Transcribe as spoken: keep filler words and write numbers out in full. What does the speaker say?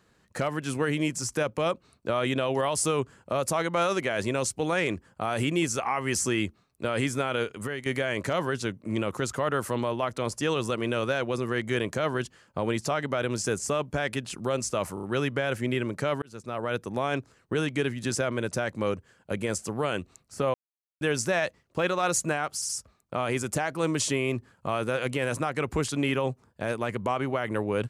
Coverage is where he needs to step up. Uh, you know, we're also uh, talking about other guys. You know, Spillane, uh, he needs to obviously uh, – he's not a very good guy in coverage. Uh, you know, Chris Carter from uh, Locked On Steelers let me know that. Wasn't very good in coverage. Uh, when he's talking about him, he said sub-package run stuffer. Really bad if you need him in coverage. That's not right at the line. Really good if you just have him in attack mode against the run. So there's that. Played a lot of snaps. Uh, he's a tackling machine. Uh, that, again, that's not going to push the needle at, like a Bobby Wagner would.